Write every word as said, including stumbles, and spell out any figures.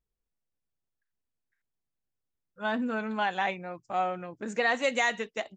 Más normal, ay no, Pau, no. Pues gracias, ya, ya,